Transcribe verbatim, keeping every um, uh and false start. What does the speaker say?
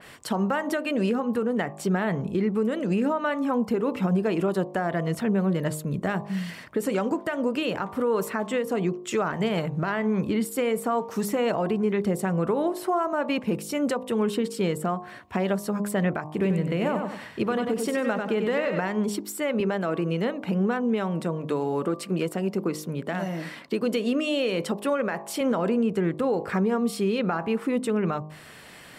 전반적인 위험도는 낮지만 일부는 위험한 형태로 변이가 이루어졌다라는 설명을 내놨습니다. 음. 그래서 영국 당국이 앞으로 사 주에서 육 주 안에 만 일 세에서 구 세 어린이를 대상으로 소아마비 백신 접종을 실시해서 바이러스 확산을 막기로 했는데요. 이번에, 이번에 백신을 맞게 될 만 십 세 미만 어린이는 백만 명 정도로 지금 예상이 되고 있습니다. 네. 그리고 이제 이미 접종을 마친 어린이들도 감염 시 마비 후유증을 막